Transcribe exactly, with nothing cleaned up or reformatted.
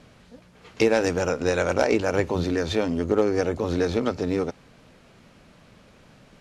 era de, ver, de la verdad y la reconciliación. Yo creo que reconciliación no ha tenido